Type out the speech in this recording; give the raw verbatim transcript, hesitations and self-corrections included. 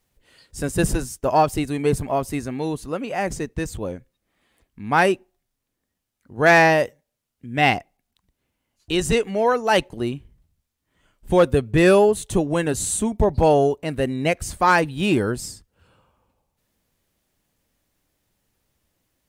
since this is the offseason, we made some offseason moves. So let me ask it this way. Mike, Rad, Matt, is it more likely for the Bills to win a Super Bowl in the next five years